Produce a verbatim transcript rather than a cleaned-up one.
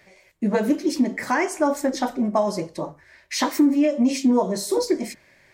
Über wirklich eine Kreislaufwirtschaft im Bausektor schaffen wir nicht nur Ressourceneffizienz,